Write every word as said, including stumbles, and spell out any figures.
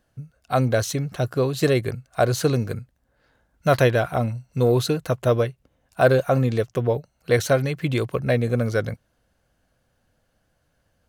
आं दासिम थाखोआव जिरायगोन आरो सोलोंगोन, नाथाय दा आं न'आवसो थाबथाबाय आरो आंनि लेपटपआव लेक्सारनि भिडिअ'फोर नायनो गोनां जादों।